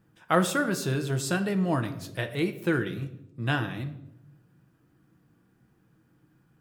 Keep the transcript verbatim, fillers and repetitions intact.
Our services are Sunday mornings at eight thirty, nine,